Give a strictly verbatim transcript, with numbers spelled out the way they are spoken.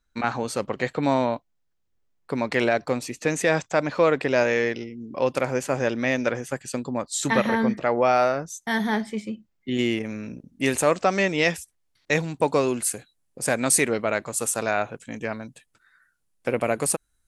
más uso, porque es como, como que la consistencia está mejor que la de otras de esas de almendras, esas que son como súper Ajá, recontraguadas. ajá, sí, sí. Y, mm, y el sabor también, y es, es un poco dulce. O sea, no sirve para cosas saladas, definitivamente. Pero para cosas